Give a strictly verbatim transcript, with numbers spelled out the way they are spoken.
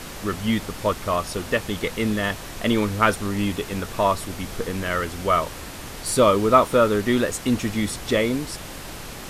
reviewed the podcast, so definitely get in there. Anyone who has reviewed it in the past will be put in there as well. So without further ado, let's introduce James.